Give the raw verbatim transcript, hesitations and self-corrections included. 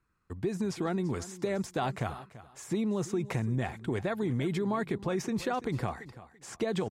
Your business running with Stamps dot com. Seamlessly connect with every major marketplace and shopping cart. Schedule